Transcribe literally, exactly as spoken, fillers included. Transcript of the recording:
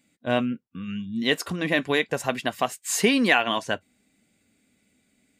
Ähm, jetzt kommt nämlich ein Projekt, das habe ich nach fast zehn Jahren aus der